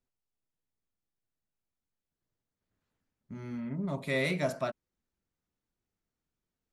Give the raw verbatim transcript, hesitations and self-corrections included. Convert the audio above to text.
Mm, ok, Gaspar.